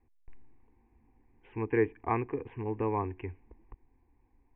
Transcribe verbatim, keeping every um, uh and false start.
смотреть анка с молдаванки.